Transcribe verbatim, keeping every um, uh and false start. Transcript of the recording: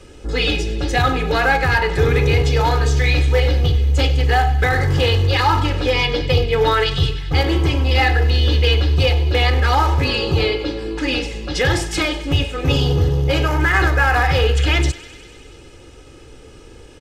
Please tell me what I gotta do to get you on the streets with me. Take you to Burger King, yeah, I'll give you anything you wanna eat, anything you ever needed, yeah, man, I'll be it. Please, just take me from me. It don't matter about our age, can't just